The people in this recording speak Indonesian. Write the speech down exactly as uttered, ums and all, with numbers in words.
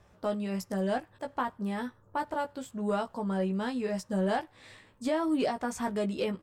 ton U S dollar, tepatnya empat ratus dua koma lima U S dollar, jauh di atas harga di M